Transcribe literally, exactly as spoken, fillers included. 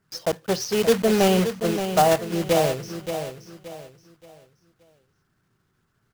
had preceded the main fleet by a few days.